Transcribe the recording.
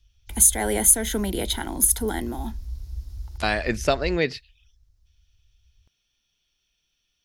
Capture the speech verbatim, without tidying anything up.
Australia social media channels to learn more. Uh, it's something which